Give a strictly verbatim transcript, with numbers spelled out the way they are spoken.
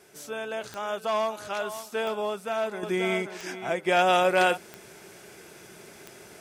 سل خزان خسته و زردی اگر از